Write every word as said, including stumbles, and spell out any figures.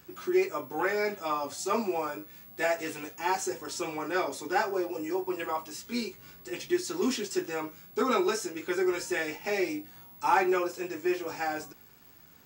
create a brand of someone that is an asset for someone else. So that way, when you open your mouth to speak, to introduce solutions to them, they're going to listen because they're going to say, hey, I know this individual has